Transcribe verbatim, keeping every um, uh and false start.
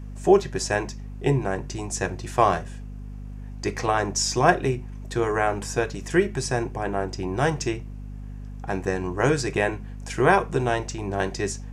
forty percent in nineteen seventy-five, declined slightly to around thirty-three percent by nineteen ninety, and then rose again throughout the nineteen nineties